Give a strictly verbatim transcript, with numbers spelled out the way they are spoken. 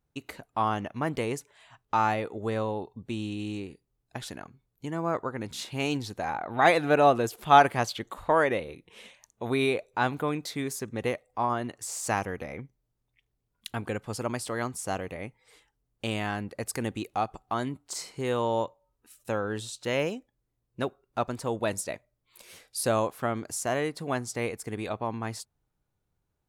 week on Mondays, I will be... Actually, no. You know what? We're going to change that right in the middle of this podcast recording. We, I'm going to submit it on Saturday. I'm going to post it on my story on Saturday. And it's going to be up until Thursday. Nope, up until Wednesday. So from Saturday to Wednesday, it's going to be up on my